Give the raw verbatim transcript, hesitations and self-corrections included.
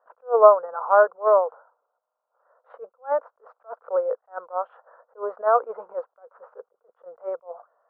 left her alone in a hard world. She glanced distrustfully at Ambrosch, who was now eating his breakfast at the kitchen table.